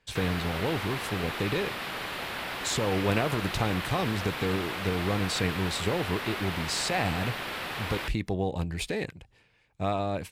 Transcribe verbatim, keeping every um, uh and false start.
fans all over for what they did. So whenever the time comes that their their run in Saint Louis is over, it will be sad, but people will understand. Uh,